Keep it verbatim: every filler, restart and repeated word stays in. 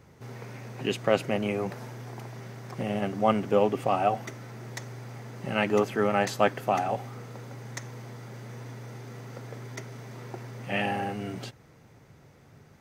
I just press menu and one to build a file, and I go through and I select file, and